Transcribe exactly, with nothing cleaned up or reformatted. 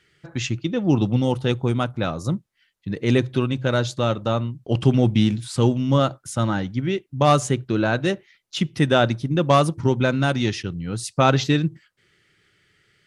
bir şekilde vurdu. Bunu ortaya koymak lazım. Şimdi elektronik araçlardan otomobil, savunma sanayi gibi bazı sektörlerde çip tedarikinde bazı problemler yaşanıyor. Siparişlerin